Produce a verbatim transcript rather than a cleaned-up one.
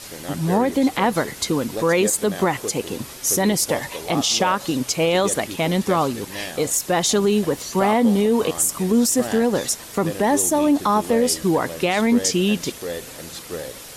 more than ever to embrace the breathtaking, sinister, and shocking tales that can enthrall you, especially with brand new exclusive thrillers from best-selling authors who are guaranteed to